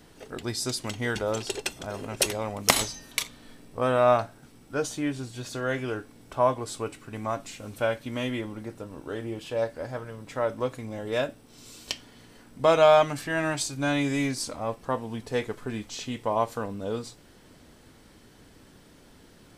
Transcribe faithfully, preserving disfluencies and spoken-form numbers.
or at least this one here does. I don't know if the other one does. But uh, this uses just a regular toggle switch pretty much. In fact, you may be able to get them at Radio Shack. I haven't even tried looking there yet. But um, if you're interested in any of these, I'll probably take a pretty cheap offer on those.